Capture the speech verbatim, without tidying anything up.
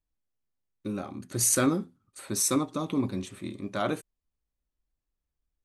لا، في السنة في السنة بتاعته ما كانش فيه، انت عارف.